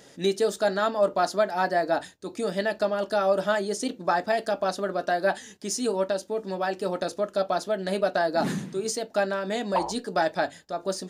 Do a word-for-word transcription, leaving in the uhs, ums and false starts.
नीचे उसका नाम और पासवर्ड आ जाएगा। तो क्यों है ना कमाल का। और हाँ, ये सिर्फ वाईफाई का पासवर्ड बताएगा, किसी हॉटस्पॉट मोबाइल के हॉटस्पॉट का पासवर्ड नहीं बताएगा। तो इस ऐप का नाम है मैजिक वाईफाई। तो आपको